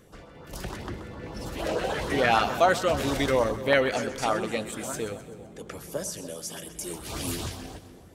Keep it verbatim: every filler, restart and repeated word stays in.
Yeah, Firestorm and Ruby Door are very underpowered against these two. The professor knows how to deal with you.